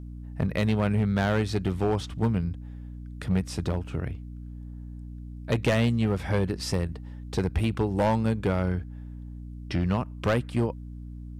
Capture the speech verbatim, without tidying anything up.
and anyone who marries a divorced woman commits adultery. Again you have heard it said to the people long ago, 'Do not break your